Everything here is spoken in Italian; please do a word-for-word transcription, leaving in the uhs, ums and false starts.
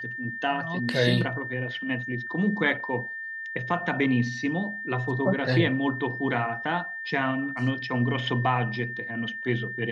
puntate, okay. Mi sembra proprio era su Netflix. Comunque ecco, è fatta benissimo, la fotografia okay. è molto curata, c'è un, hanno, c'è un grosso budget che hanno speso per